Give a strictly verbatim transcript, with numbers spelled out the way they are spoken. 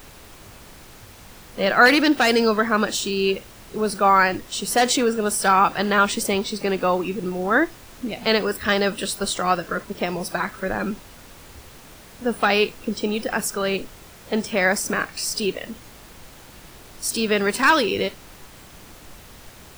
They had already been fighting over how much she was gone. She said she was going to stop, and now she's saying she's going to go even more. Yeah. And it was kind of just the straw that broke the camel's back for them. The fight continued to escalate, and Tara smacked Steven. Steven retaliated.